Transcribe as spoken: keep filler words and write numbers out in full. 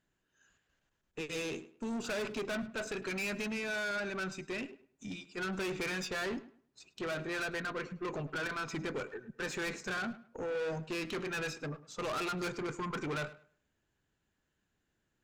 Eh, ¿Tú sabes qué tanta cercanía tiene a Le Mans Cité y qué tanta diferencia hay? Si es que valdría la pena, por ejemplo, comprar Le Mans Cité por el precio extra, o qué, qué opinas de ese tema, solo hablando de este perfume en particular.